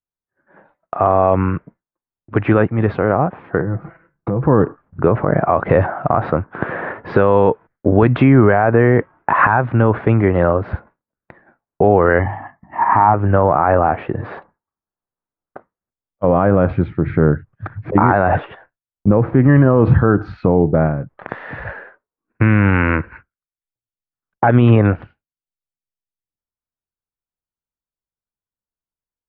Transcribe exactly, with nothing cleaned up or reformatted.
Um, would you like me to start off, or go for it? Go for it. Okay, awesome. So, would you rather have no fingernails or have no eyelashes? Oh, eyelashes for sure. Finger- Eyelash. No fingernails hurt so bad. Hmm. I mean,